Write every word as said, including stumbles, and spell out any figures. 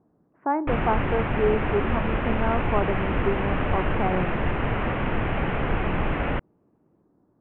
Find the fastest way to Commissioner for the Maintenance of Parents.